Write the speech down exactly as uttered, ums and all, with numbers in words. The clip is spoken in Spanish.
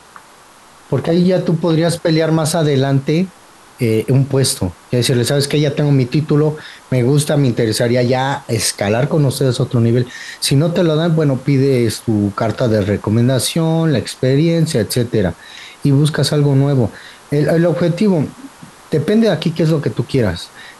Porque ahí ya tú podrías pelear más adelante eh, un puesto. Y decirle, sabes que ya tengo mi título, me gusta, me interesaría ya escalar con ustedes a otro nivel. Si no te lo dan, bueno, pides tu carta de recomendación, la experiencia, etcétera. Y buscas algo nuevo. El, el objetivo, depende de aquí qué es lo que tú quieras.